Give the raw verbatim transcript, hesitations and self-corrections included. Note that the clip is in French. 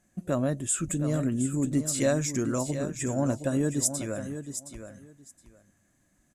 permet de soutenir le niveau d'étiage de l'orbe durant la période estivale.